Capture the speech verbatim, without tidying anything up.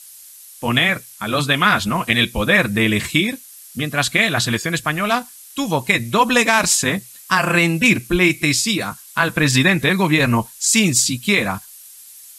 poner a los demás, ¿no?, en el poder de elegir, mientras que la selección española tuvo que doblegarse a rendir pleitesía al presidente del gobierno sin siquiera